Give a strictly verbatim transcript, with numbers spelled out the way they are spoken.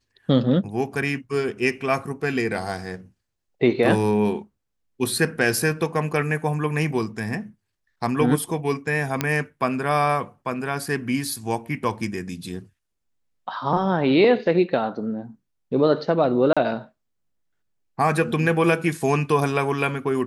हम्म। वो करीब एक लाख रुपए ले रहा है। ठीक है। तो उससे पैसे तो कम करने को हम लोग नहीं बोलते हैं। हम लोग हम्म। उसको बोलते हैं हमें पंद्रह पंद्रह से बीस वॉकी टॉकी दे दीजिए। हाँ, ये सही कहा तुमने। ये बहुत अच्छा बात बोला है। हाँ, जब तुमने बोला कि फोन तो हल्ला गुल्ला में कोई